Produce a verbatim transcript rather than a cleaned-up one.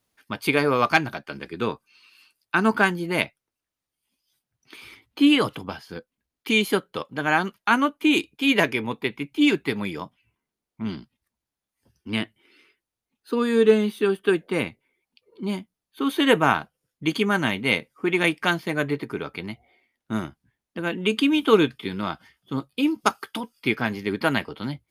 まあ、違いは分かんなかったんだけど、あの感じで、ティーを飛ばす。ティーショット。だから、あのティー、ティーだけ持ってって、ティー打ってもいいよ。うん。ね。そういう練習をしといて、ね。そうすれば、力まないで、振りが一貫性が出てくるわけね。うん。だから、力み取るっていうのは、その、インパクトっていう感じで打たないことね。